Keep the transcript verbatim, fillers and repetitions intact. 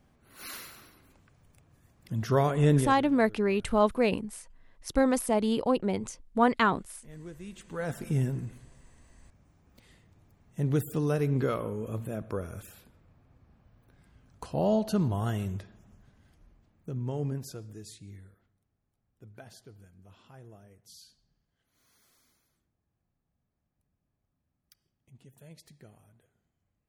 And draw in oxide of mercury, twelve grains. Spermaceti ointment, one ounce. And with each breath in, and with the letting go of that breath, call to mind the moments of this year, the best of them, the highlights. And give thanks to God